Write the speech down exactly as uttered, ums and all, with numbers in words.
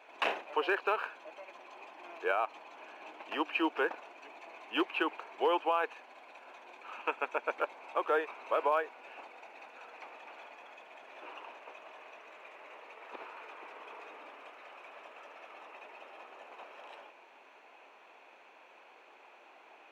Voorzichtig. Ja. YouTube, hè. YouTube, worldwide. Oké, okay, bye bye.